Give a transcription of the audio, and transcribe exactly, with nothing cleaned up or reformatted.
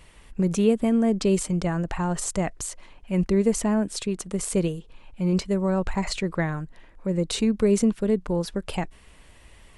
Medea then led Jason down the palace steps, and through the silent streets of the city, and into the royal pasture ground, where the two brazen-footed bulls were kept.